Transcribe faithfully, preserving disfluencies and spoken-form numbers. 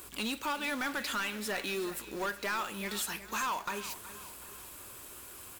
And you probably remember times that you've worked out and you're just like, wow, I